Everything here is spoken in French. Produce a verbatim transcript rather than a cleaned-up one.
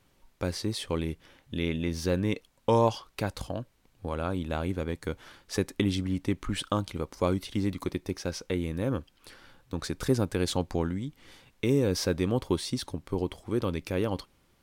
passer sur les, les, les années hors quatre ans. Voilà, il arrive avec euh, cette éligibilité plus un qu'il va pouvoir utiliser du côté de Texas A and M. Donc c'est très intéressant pour lui. Et euh, ça démontre aussi ce qu'on peut retrouver dans des carrières entre